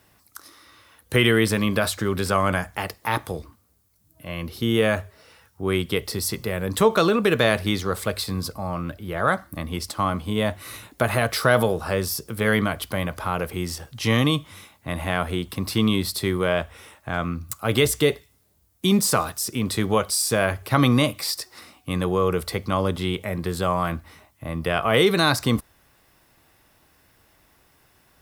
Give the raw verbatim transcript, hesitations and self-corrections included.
Peter is an industrial designer at Apple, and here we get to sit down and talk a little bit about his reflections on Yarra and his time here, but how travel has very much been a part of his journey and how he continues to, uh, um, I guess, get insights into what's uh, coming next in the world of technology and design. And uh, I even ask him